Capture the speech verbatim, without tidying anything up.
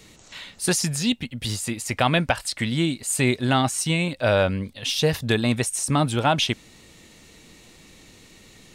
Ceci dit, puis, puis c'est, c'est quand même particulier, c'est l'ancien euh, chef de l'investissement durable chez